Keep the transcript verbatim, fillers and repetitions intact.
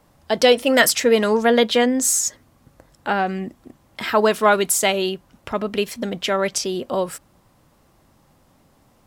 I don't think that's true in all religions. Um, however, I would say probably for the majority of